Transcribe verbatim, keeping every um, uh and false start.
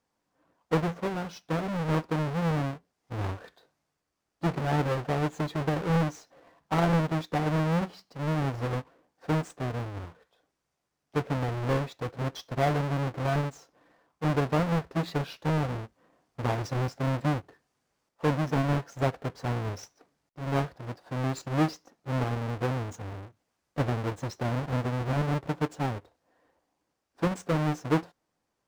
oder voller Sterne auf dem Himmel lacht. Die Gnade weilt sich über uns, ahnen durch deine nicht mehr so finstere Nacht. Der Himmel leuchtet mit strahlendem Glanz, und der weihnachtliche Stern weiß uns den Weg. Vor dieser Nacht sagt der Psalmist, die Nacht wird für mich Licht in meinen Wellen sein. Er wendet sich dann an den Jahn und prophezeit. Finsternis wird